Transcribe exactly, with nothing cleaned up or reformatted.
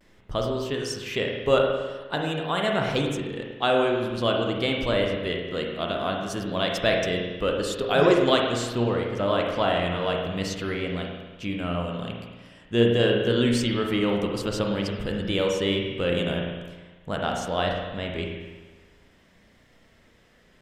Puzzles shit, this is shit. But I mean, I never hated it. I always was like, well, the gameplay is a bit like I don't. I, this isn't what I expected. But the sto- I always like the story because I like Clay and I like the mystery and like Juno and like the, the the Lucy reveal that was for some reason put in the D L C. But you know, let that slide maybe.